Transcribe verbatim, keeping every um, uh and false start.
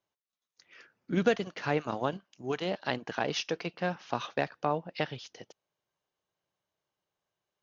Über den Kaimauern wurde ein dreistöckiger Fachwerkbau errichtet.